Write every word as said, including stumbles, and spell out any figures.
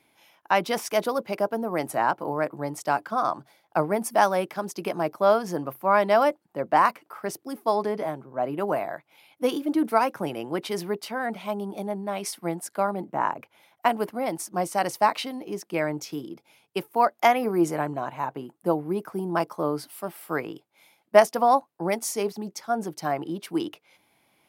I just schedule a pickup in the Rinse app or at rinse dot com. A Rinse valet comes to get my clothes, and before I know it, they're back, crisply folded and ready to wear. They even do dry cleaning, which is returned hanging in a nice Rinse garment bag. And with Rinse, my satisfaction is guaranteed. If for any reason I'm not happy, they'll re-clean my clothes for free. Best of all, Rinse saves me tons of time each week.